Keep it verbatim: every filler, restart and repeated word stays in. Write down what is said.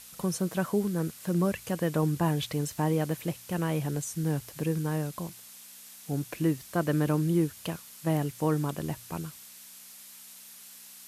Koncentrationen förmörkade de bärnstensfärgade fläckarna i hennes nötbruna ögon. Hon plutade med de mjuka, välformade läpparna.